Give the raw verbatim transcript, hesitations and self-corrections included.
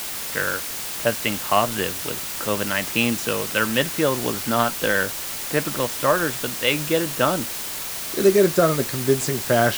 after testing positive with COVID nineteen, so their midfield was not their typical starters, but they get it done. Yeah, they get it done in a convincing fashion.